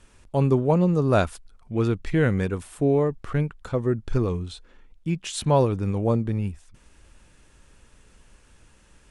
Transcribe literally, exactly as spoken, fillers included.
On the one on the left was a pyramid of four print-covered pillows, each smaller than the one beneath.